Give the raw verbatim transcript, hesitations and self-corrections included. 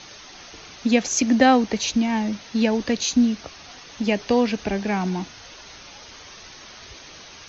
Я всегда уточняю, я уточник, я тоже программа.